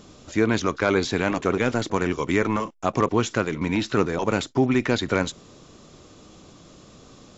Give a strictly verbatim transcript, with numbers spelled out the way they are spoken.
Acciones locales serán otorgadas por el gobierno, a propuesta del ministro de Obras Públicas y Transportes.